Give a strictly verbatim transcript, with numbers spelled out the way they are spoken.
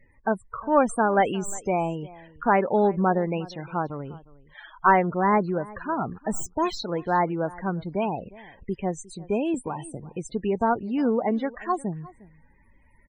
"Of course I'll let you stay," cried Old Mother Nature heartily. "I am glad you have come, especially glad you have come today, because today's lesson is to be about you and your cousin."